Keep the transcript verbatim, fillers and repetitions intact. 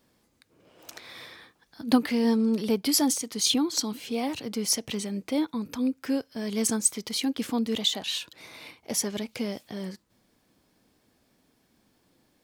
Donc, euh, les deux institutions sont fières de se présenter en tant que euh, les institutions qui font de recherche. Et c'est vrai que euh,